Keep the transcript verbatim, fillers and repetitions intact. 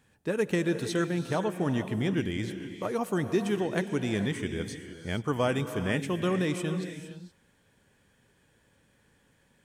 Dedicated to serving California communities by offering digital equity initiatives and providing financial donations,